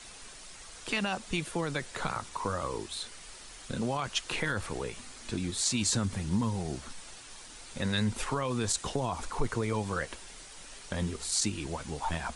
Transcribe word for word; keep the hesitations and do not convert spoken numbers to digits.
Get up before the cock crows, and watch carefully till you see something move, and then throw this cloth quickly over it, and you'll see what will happen.